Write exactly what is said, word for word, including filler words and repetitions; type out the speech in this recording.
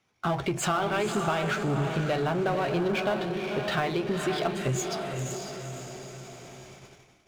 Auch die zahlreichen Weinstuben in der Landauer Innenstadt beteiligen sich am Fest.